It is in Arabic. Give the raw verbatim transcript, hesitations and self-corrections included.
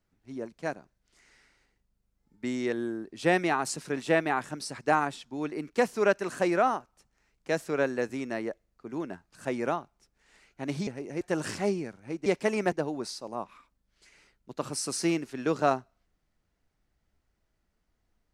هي الكرم. بالجامعة سفر الجامعة خمسة أحد عشر بيقول إن كثرت الخيرات كثر الذين يأكلون الخيرات. يعني هي هي الخير، هي كلمة هو الصلاح. متخصصين في اللغة